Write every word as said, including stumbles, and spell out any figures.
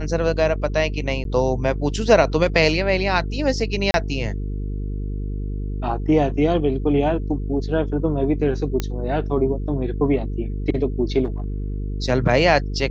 Answer वगैरह पता है कि नहीं, तो मैं पूछूं जरा, तुम्हें पहेलियां वहेलियां आती है वैसे कि नहीं आती हैं? आती है आती है यार, बिल्कुल यार, तू पूछ रहा है फिर तो मैं भी तेरे से पूछूंगा यार, थोड़ी बहुत तो मेरे को भी आती है, तो पूछ ही लूंगा। चल भाई आज चेक